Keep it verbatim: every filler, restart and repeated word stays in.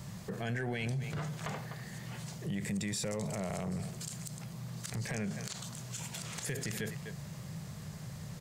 under wing, you can do so. Um, I'm kind of fifty fifty.